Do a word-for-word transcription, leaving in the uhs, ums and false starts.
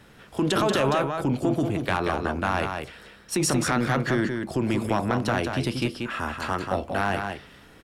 คุณจะเข้าใจว่าคุณควบคุมเหตุการณ์เหล่านั้นได้สิ่งสำคัญครับคือคุณมีความมั่นใจที่จะคิดหาทางออกได้